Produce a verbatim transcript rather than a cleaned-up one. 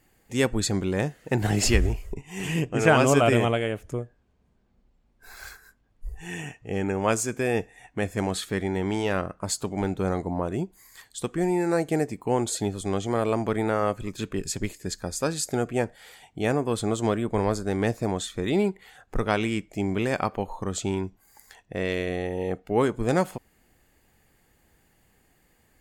Τι που είσαι μπλε, εννοείς γιατί. Είσαι ανόλα ρε μαλάκα γι' αυτό. Ονομάζεται μεθεμοσφαιριναιμία, ας το πούμε το ένα κομμάτι, στο οποίο είναι ένα γενετικό συνήθως νόσημα, αλλά μπορεί να οφείλεται σε επίκτητες καταστάσεις, στην οποία η άνοδος ενός μορίου που ονομάζεται μεθεμοσφαιρίνη προκαλεί την μπλε απόχρωση ε, που, που δεν αφορά